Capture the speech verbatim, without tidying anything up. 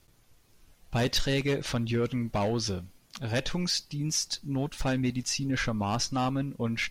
Beiträge von Jürgen Bause: Rettungsdienst notfallmedizinische Maßnahmen und